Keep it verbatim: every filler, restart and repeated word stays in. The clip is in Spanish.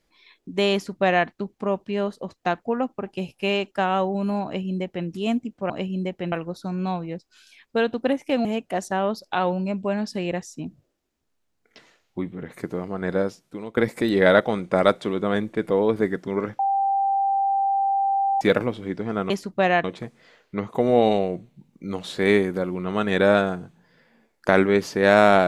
de superar tus propios obstáculos, porque es que cada uno es independiente y por es independiente, por algo son novios. Pero ¿tú crees que en un viaje de casados aún es bueno seguir así? Uy, pero es que de todas maneras, ¿tú no crees que llegar a contar absolutamente todo desde que tú res- cierras los ojitos en la no- De superar, noche, no es como, no sé, de alguna manera, tal vez sea